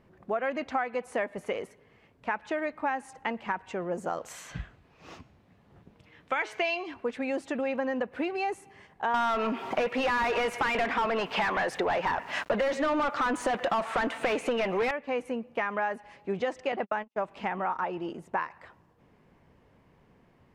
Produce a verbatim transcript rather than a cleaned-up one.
What are the target surfaces? Capture request and capture results. First thing, which we used to do even in the previous um, A P I, is find out how many cameras do I have. But there's no more concept of front-facing and rear-facing cameras. You just get a bunch of camera I Ds back.